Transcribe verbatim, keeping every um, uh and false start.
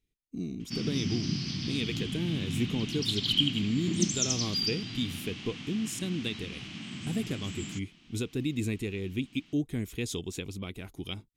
Hmm, c'était bien beau. Mais avec le temps, ce vieux compte-là vous a coûté des milliers de dollars en frais, puis vous ne faites pas une scène d'intérêt. Avec la Banque Q, vous obtenez des intérêts élevés et aucun frais sur vos services bancaires courants.